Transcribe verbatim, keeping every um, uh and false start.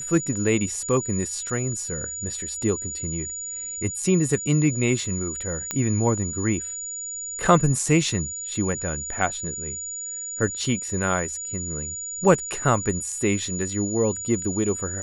afflicted lady spoke in this strain, sir," Mister Steele continued. It seemed as if indignation moved her, even more than grief. "Compensation," she went on passionately, her cheeks and eyes kindling. "What compensation does your world give the widow for her